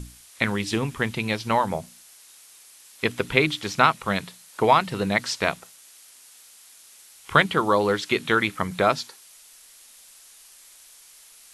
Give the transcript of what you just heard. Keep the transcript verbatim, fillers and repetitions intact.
and resume printing as normal. If the page does not print, go on to the next step. Printer rollers get dirty from dust,